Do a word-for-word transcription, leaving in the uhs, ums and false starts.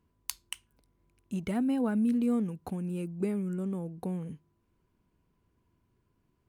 Ìdá mẹ́wàá mílíọ̀nù kan ní ẹgbẹ̀rún lọ́nà ọgọ́rùn-ún.